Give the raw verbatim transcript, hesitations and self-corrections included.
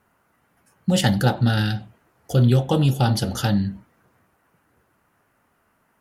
เมื่อฉันกลับมา คนยกก็มีความสำคัญ